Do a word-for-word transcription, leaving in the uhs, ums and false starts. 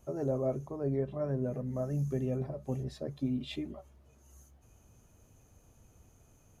de la barco de guerra de la Armada Imperial Japonesa Kirishima.